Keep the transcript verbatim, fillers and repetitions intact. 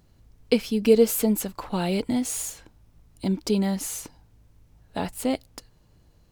If you get a sense of quietness, emptiness, that's it.